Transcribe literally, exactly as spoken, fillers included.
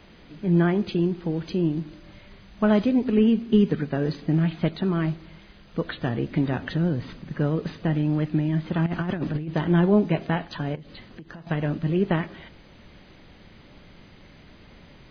in nineteen fourteen. Well, I didn't believe either of those. Then I said to my book study conductor, the girl that was studying with me, I said, I, I don't believe that, and I won't get baptized because I don't believe that.